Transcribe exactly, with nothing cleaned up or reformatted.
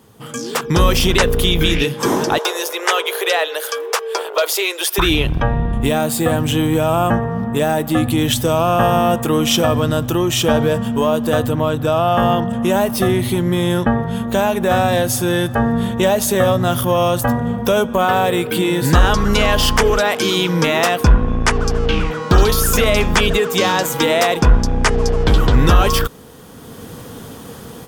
Мы очень редкие виды, один из немногих реальных во всей индустрии. Я всем живьем, я дикий что, трущобы на трущобе, вот это мой дом. Я тих и мил, когда я сыт, я сел на хвост той пари кис. На мне шкура и мех, пусть все видят, я зверь. Ночь